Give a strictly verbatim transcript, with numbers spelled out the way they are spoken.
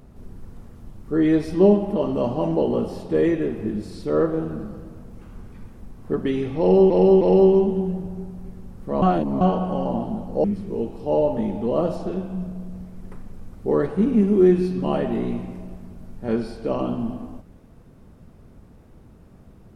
For he has looked on the humble estate of his servant. For behold, from now on all will call me blessed. For he who is mighty has done